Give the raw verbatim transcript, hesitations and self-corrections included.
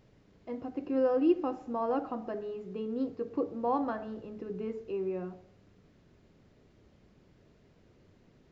and particularly for smaller companies they need to put more money into this area